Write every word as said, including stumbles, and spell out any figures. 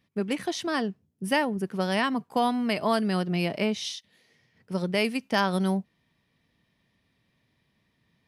ובלי חשמל. זהו, זה כבר היה מקום מאוד מאוד מייאש, כבר די ויתרנו.